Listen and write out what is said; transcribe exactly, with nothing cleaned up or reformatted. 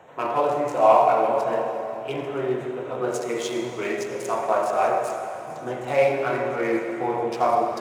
My policies are, I want to improve the publicity of student routes at stoplight sites, to maintain and improve affordable travel